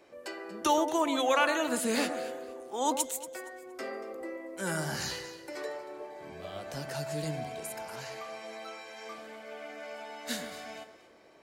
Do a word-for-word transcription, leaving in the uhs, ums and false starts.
どこにおられるのです？おきつきああ、またかくれんぼですか。